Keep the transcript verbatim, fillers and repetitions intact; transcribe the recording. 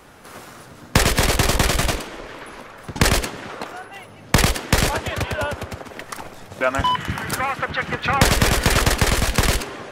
Down there. Cross objective Charlie.